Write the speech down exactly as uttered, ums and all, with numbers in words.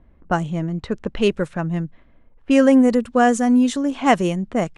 by him and took the paper from him, feeling that it was unusually heavy and thick.